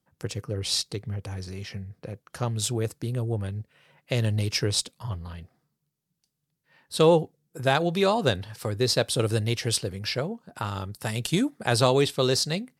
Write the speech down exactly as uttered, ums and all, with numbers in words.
particular stigmatization that comes with being a woman and a naturist online. So that will be all then for this episode of the Naturist Living Show. Um, thank you, as always, for listening.